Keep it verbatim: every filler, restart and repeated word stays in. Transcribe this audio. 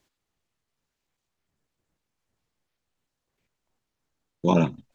Voilà.